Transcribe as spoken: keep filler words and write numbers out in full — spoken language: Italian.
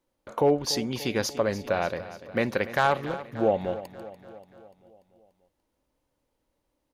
Cow significa spaventare, mentre Carl uomo.